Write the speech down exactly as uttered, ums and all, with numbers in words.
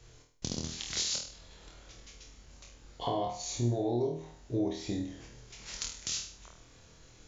асмолов осень